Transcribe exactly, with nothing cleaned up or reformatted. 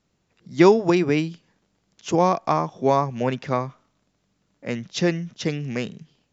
Yeo Wei Wei Chua Ah Huwa Monica and Chen Cheng Mei